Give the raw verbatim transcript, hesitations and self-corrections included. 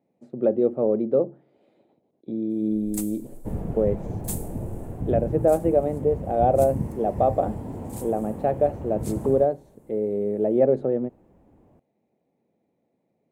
su platillo favorito. Y pues la receta básicamente es agarras la papa, la machacas, la trituras, eh, la hierves obviamente